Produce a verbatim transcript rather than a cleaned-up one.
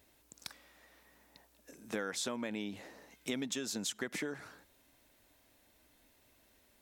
There are so many images in Scripture